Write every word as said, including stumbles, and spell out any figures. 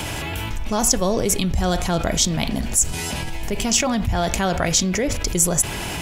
Last of all is impeller calibration maintenance. The Castrol impeller calibration drift is less